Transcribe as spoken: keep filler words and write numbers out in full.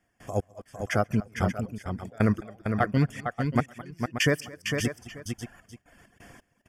auf Schatten, Schatten, einem, einem Backen, Backen, Chat, Chat,